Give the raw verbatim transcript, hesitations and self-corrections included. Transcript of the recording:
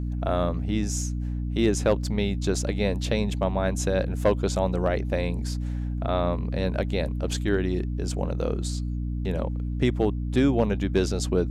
Um, he's he has helped me just, again, change my mindset and focus on the right things. Um, and again, obscurity is one of those. You know, people do want to do business with